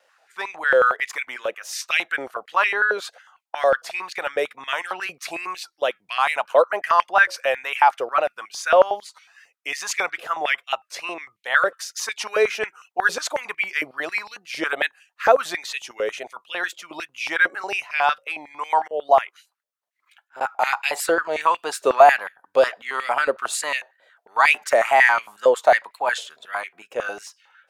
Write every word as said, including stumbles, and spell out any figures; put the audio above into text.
thing where it's going to be like a stipend for players? Are teams going to make minor league teams like buy an apartment complex and they have to run it themselves? Is this going to become like a team barracks situation? Or is this going to be a really legitimate housing situation for players to legitimately have a normal life? I, I certainly hope it's the latter, but you're one hundred percent right to have those type of questions, right? Because